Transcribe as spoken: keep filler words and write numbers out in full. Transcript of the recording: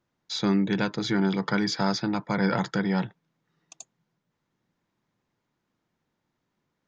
Son dilataciones localizadas en la pared arterial.